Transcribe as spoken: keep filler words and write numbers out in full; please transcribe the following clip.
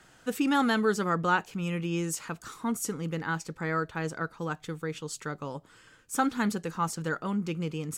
The female members of our Black communities have constantly been asked to prioritize our collective racial struggle, sometimes at the cost of their own dignity and